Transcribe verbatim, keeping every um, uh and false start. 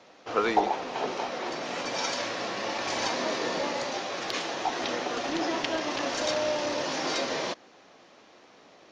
可以。